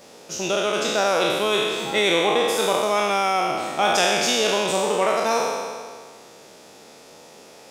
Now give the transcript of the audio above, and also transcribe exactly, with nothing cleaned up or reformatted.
सुंदर करुच्ची रोबोटिक्स बर्तमान चली सब बड़ कथा